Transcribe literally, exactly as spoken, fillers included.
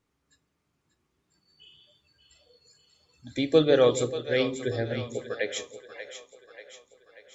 The people were also praying to heaven for protection.